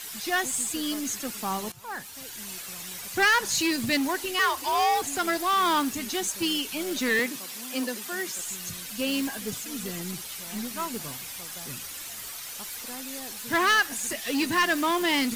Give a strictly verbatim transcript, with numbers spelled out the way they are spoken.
just seems to fall apart. Perhaps you've been working out all summer long to just be injured in the first game of the season in your volleyball game. Perhaps you've had a moment